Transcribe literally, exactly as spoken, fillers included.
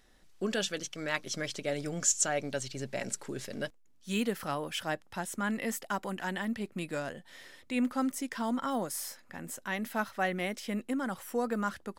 unterschwellig gemerkt, ich möchte gerne Jungs zeigen, dass ich diese Bands cool finde. Jede Frau, schreibt Passmann, ist ab und an ein Pick-me-Girl. Dem kommt sie kaum aus. Ganz einfach, weil Mädchen immer noch vorgemacht bekommen,